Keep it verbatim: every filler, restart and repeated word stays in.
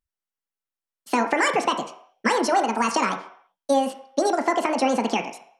So, from my perspective, my enjoyment of The Last Jedi is being able to focus on the journeys of the characters.